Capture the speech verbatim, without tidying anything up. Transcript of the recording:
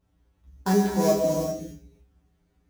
Antworten.